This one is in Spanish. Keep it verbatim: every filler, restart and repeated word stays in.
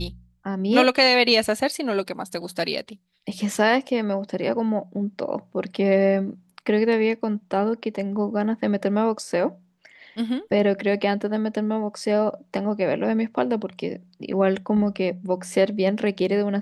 A mí No lo que deberías hacer, sino lo que más te gustaría a ti. es que sabes que me gustaría como un todo, porque creo que te había contado que tengo ganas de meterme a boxeo, Ujú. pero creo que antes de meterme a boxeo tengo que verlo de mi espalda, porque igual como que boxear bien requiere de una